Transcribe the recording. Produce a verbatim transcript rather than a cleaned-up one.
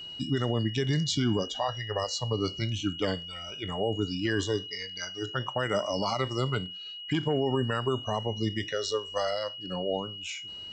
You know, when we get into uh, talking about some of the things you've done, uh, you know, over the years, and, and uh, there's been quite a, a lot of them, and people will remember probably because of, uh, you know, Orange